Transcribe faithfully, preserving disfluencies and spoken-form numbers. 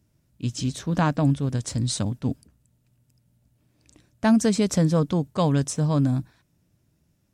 以及粗大动作的成熟度。当这些成熟度够了之后呢，